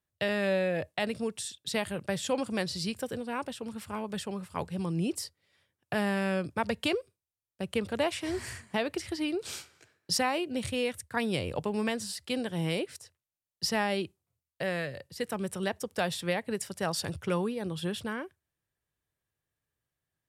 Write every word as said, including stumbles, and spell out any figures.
Uh, en ik moet zeggen, bij sommige mensen zie ik dat inderdaad. Bij sommige vrouwen, bij sommige vrouwen ook helemaal niet. Uh, maar bij Kim, bij Kim Kardashian, heb ik het gezien. Zij negeert Kanye. Op het moment dat ze kinderen heeft. Zij uh, zit dan met haar laptop thuis te werken. Dit vertelt ze aan Chloe en haar zus na.